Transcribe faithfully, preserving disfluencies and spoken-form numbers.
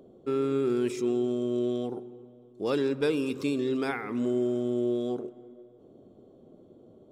منشور والبيت المعمور